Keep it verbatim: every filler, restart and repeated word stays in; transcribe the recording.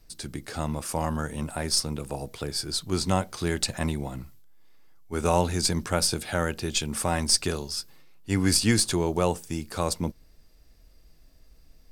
to become a farmer in Iceland of all places was not clear to anyone. With all his impressive heritage and fine skills, he was used to a wealthy cosmopolitan